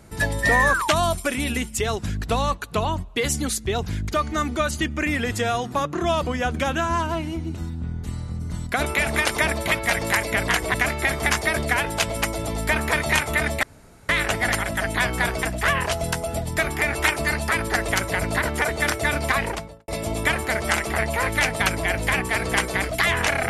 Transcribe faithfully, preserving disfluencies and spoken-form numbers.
Кто-кто прилетел, кто-кто песню спел, кто к нам в гости прилетел, попробуй отгадай. Кар-кар-кар-кар-кар-кар-кар-кар-кар-кар-кар-кар-кар-кар. Кар-кар-кар-кар-кар. Кар-кар-кар-кар-кар-кар-кар-кар-кар-кар.